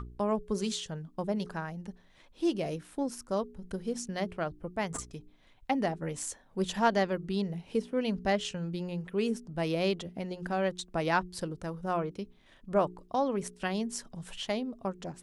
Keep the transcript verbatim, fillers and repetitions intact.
or opposition of any kind, he gave full scope to his natural propensity, and avarice, which had ever been his ruling passion, being increased by age and encouraged by absolute authority, broke all restraints of shame or justice.